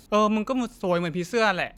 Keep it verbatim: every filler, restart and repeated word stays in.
เออมึงก็สวยเหมือนผีเสื้อแหละ